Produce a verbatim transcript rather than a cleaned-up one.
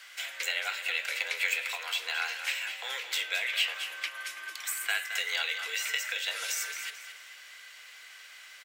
Vous allez voir que les Pokémon que je vais prendre en général ont du bulk, savent tenir les coups, c'est ce que j'aime aussi.